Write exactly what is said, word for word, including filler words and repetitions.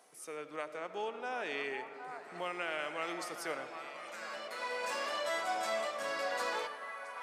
È stata durata la bolla e buona, buona degustazione.